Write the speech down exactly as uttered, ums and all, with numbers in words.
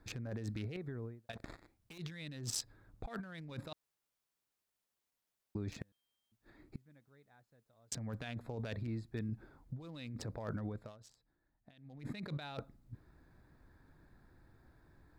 that is behaviorally, that Adrian is partnering with us. Solution. He's been a great asset to us, and we're thankful that he's been willing to partner with us. And when we think about